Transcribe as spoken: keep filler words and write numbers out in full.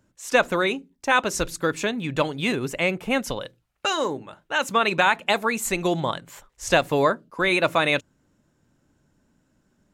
Step three, tap a subscription you don't use and cancel it. Boom! That's money back every single month. Step four, create a financial